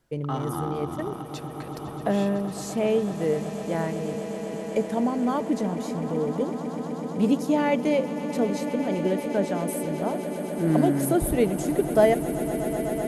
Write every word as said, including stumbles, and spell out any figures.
benim A! mezuniyetim. Çok kötüymüş. Eee, şeydi, yani, "E, tamam, ne yapacağım şimdi?" oldum. bir iki yerde çalıştım, hani, grafik ajansında ama kısa Hımm. süreli çünkü daya